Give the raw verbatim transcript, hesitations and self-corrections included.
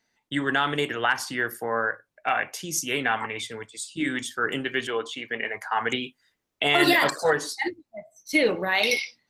You were nominated last year for a T C A nomination, which is huge for individual achievement in a comedy. And oh, yeah, of course, too, right?